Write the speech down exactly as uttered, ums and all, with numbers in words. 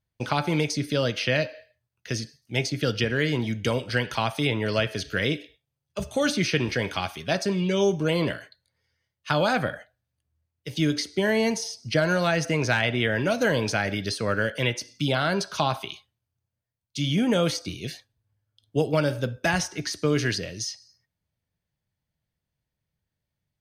When coffee makes you feel like shit because it makes you feel jittery and you don't drink coffee and your life is great, of course you shouldn't drink coffee. That's a no-brainer. However, if you experience generalized anxiety or another anxiety disorder and it's beyond coffee, do you know, Steve, what one of the best exposures is